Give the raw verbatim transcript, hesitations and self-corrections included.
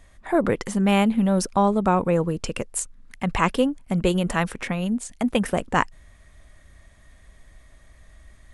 Herbert is a man who knows all about railway tickets, and packing, and being in time for trains, and things like that.